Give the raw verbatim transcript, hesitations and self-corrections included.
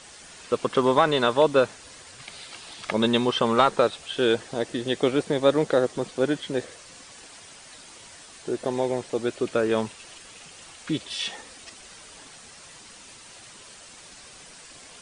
Zapotrzebowanie na wodę, one nie muszą latać przy jakichś niekorzystnych warunkach atmosferycznych, tylko mogą sobie tutaj ją pić.